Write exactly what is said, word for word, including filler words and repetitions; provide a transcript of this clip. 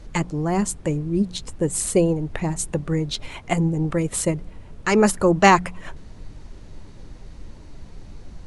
At last they reached the Seine and passed the bridge, and then Braith said, "I must go back."